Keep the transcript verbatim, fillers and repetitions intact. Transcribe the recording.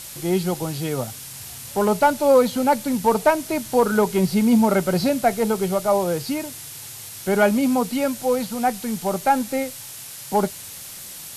que ello conlleva. Por lo tanto, es un acto importante por lo que en sí mismo representa, que es lo que yo acabo de decir, pero al mismo tiempo es un acto importante porque